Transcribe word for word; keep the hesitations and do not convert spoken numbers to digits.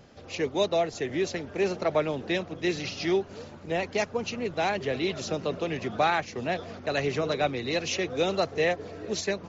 Chegou da hora de serviço, a empresa trabalhou um tempo, desistiu, né, que é a continuidade ali de Santo Antônio de Baixo, né, aquela região da Gameleira, chegando até o centro